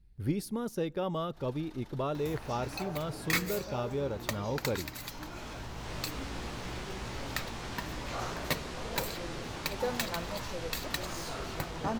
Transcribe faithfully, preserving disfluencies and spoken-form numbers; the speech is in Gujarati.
વીસમા સૈકામાં કવિ ઇકબાલે ફારસીમાં સુંદર કાવ્ય રચનાઓ કરી.